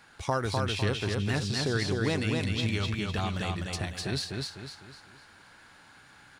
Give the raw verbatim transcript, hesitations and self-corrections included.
partisanship, partisanship is necessary, necessary to winning in G O P-dominated Texas. Texas.